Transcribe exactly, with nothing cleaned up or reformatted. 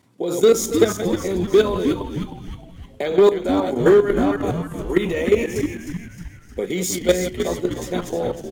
was this temple in building, and wilt thou rear it up in three days? But he spake of the temple